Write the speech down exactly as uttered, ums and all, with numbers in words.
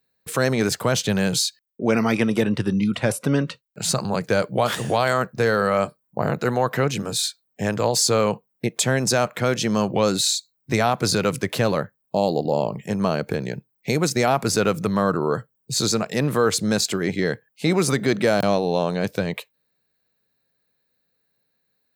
framing of this question is, when am I going to get into the New Testament? Something like that. Why, why aren't there, uh, why aren't there more Kojimas? And also, it turns out Kojima was the opposite of the killer all along, in my opinion. He was the opposite of the murderer. This is an inverse mystery here. He was the good guy all along, I think.